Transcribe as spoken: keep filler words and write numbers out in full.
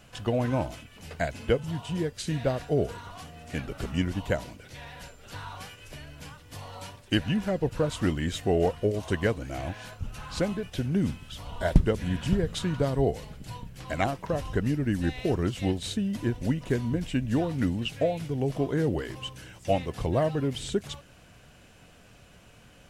going on at W G X C dot org in the community calendar. If you have a press release for All Together Now, send it to news at W G X C dot org, and our crack community reporters will see if we can mention your news on the local airwaves on the collaborative six